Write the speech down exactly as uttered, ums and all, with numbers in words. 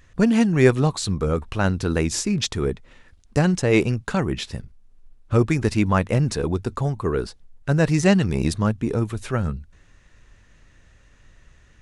When Henry of Luxembourg planned to lay siege to it, Dante encouraged him, hoping that he might enter with the conquerors and that his enemies might be overthrown.